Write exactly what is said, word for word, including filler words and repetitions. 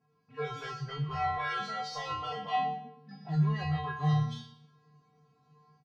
Because there's no ground wires and a solid metal bottom. I do have rubber gloves.